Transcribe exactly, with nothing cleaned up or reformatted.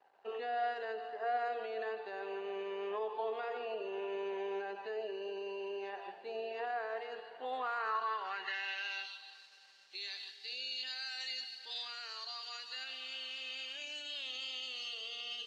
كانت آمنة مطمئنة يأتيها رزقها رغدا يأتيها رزقها رغدا من